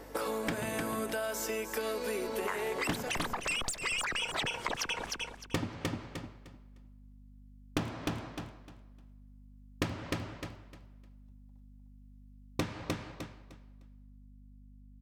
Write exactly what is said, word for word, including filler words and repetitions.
मैं उदासी कभी देख